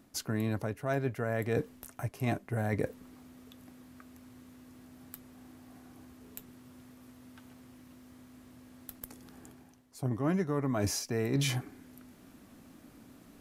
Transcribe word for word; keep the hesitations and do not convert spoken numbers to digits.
screen. If I try to drag it, I can't drag it. So I'm going to go to my stage.